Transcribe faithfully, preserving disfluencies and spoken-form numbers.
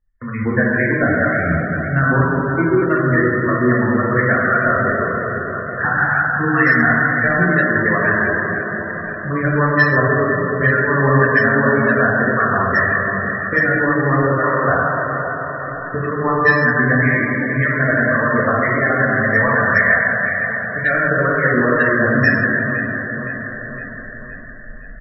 menimbulkan keributan. Namun itu bukan menjadi sesuatu yang membuat mereka merasa lumayan kami tidak mengecewakan. Melihat uangnya suatu, melihat uangnya tidak uang tidak ada di masalahnya. Melihat uang uang uang untuk uangnya nantinya ini yang akan ada uang dipakai dia akan mengecewakan mereka. Sekarang seperti yang luar dari dalamnya.